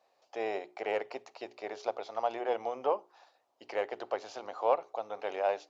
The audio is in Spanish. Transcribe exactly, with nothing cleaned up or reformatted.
de creer que, que, que eres la persona más libre del mundo y creer que tu país es el mejor, cuando en realidad es